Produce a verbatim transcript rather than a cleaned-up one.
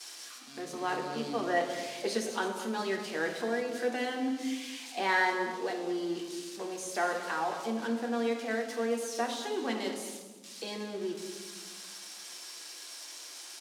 There's a lot of people that it's just unfamiliar territory for them, and when we when we start out in unfamiliar territory, especially when it's in the